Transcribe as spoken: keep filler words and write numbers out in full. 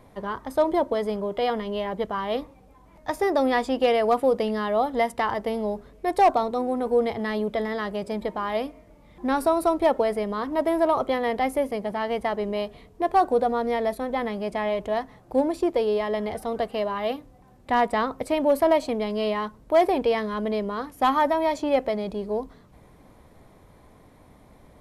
ကအဆုံးဖြတ်ပွဲစဉ်ကိုတက်ရောက်နိုင်ခဲ့တာဖြစ်ပါတယ်။အဆင့်သုံးရရှိခဲ့တဲ့ Watford အသင်းကတော့ Leicester အသင်းကိုနှစ်ကြော့ပေါင်းသုံးဂိုးနှစ်ဂိုးနဲ့အနိုင်ယူတက်လှမ်းလာခဲ့ခြင်းဖြစ်ပါတယ်။နောက်ဆုံးဆုံးဖြတ်ပွဲစဉ်မှာနှစ်သင်းစလုံးအပြန်အလှန်တိုက်စစ်ဆင်ကစားခဲ့ကြပေမဲ့နှစ်ဖက်ဂိုးသမားများလက်စွမ်းပြနိုင်ခဲ့ကြတဲ့အတွက်ဂိုးမရှိသေးရလက်နဲ့အဆုံးသတ်ခဲ့ပါတယ်။ဒါကြောင့်အချိန်ပိုဆက်လက်ရှင်ပြိုင်ခဲ့ရာပွဲစဉ်one oh fiveမိနစ်မှာဇာဟာကြောင့်ရရှိတဲ့ပယ်နယ်တီကို